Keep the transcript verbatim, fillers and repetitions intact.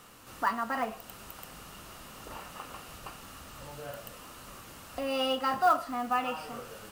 Buat apa rai? Eh, catorce me parece.